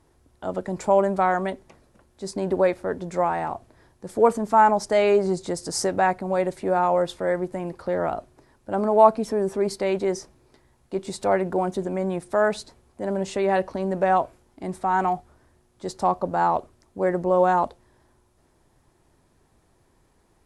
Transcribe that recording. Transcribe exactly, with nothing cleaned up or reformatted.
of a controlled environment. Just need to wait for it to dry out. The fourth and final stage is just to sit back and wait a few hours for everything to clear up. But I'm going to walk you through the three stages, get you started going through the menu first, then I'm going to show you how to clean the belt, and final, just talk about where to blow out